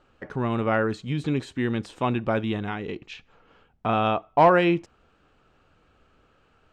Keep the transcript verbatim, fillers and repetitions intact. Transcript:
coronavirus used in experiments funded by the N I H. Uh, R A